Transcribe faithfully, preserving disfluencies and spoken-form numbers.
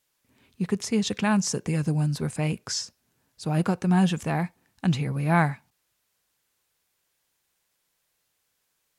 You could see at a glance that the other ones were fakes, so I got them out of there, and here we are.